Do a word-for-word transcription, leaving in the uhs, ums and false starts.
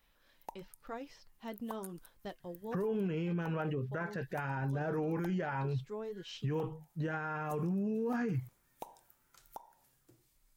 If Christ had known that a พรุ่งนี้มันวันหยุดราชการและรู้หรือยังหยุดยาวด้วย